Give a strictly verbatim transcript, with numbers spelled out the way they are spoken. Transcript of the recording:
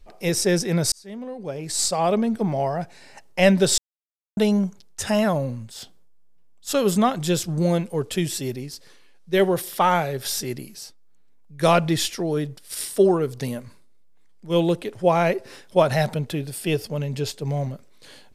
it says, in a similar way, Sodom and Gomorrah and the surrounding towns. So it was not just one or two cities. There were five cities. God destroyed four of them. We'll look at why what happened to the fifth one in just a moment.